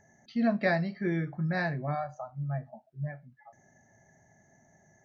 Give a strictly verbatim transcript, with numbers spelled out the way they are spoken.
ที่รังแกนี่คือคุณแม่หรือว่าสามีใหม่ของคุณแม่คุณครับ